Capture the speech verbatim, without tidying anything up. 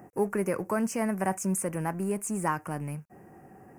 Úklid je ukončen, vracím se do nabíjecí základny.